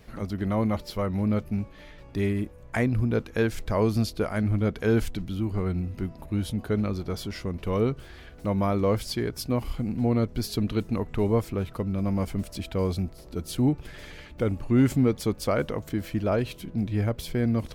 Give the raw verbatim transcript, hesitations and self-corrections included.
also genau nach zwei Monaten, die hundertelftausendste, hundertelfte Besucherin begrüßen können. Also das ist schon toll. Normal läuft es hier jetzt noch einen Monat bis zum dritten Oktober. Vielleicht kommen dann nochmal fünfzigtausend dazu. Dann prüfen wir zurzeit, ob wir vielleicht in die Herbstferien noch